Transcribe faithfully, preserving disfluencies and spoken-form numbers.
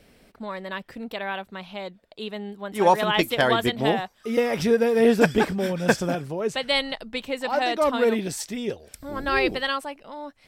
more, and then I couldn't get her out of my head even once you I realised it Carrie wasn't Bickmore. Her. Yeah, actually, there's a Bickmore-ness to that voice. But then because of I her I think I'm tone ready of... to steal. Oh, no, Ooh. But then I was like, oh,